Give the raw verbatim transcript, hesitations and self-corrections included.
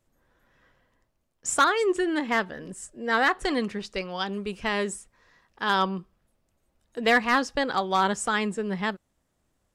Signs in the heavens. Now that's an interesting one because um, there has been a lot of signs in the heavens.